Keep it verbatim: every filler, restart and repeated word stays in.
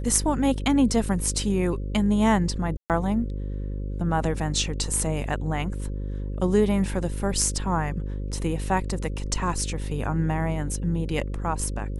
This won't make any difference to you in the end, my darling, the mother ventured to say at length, alluding for the first time to the effect of the catastrophe on Marian's immediate prospects.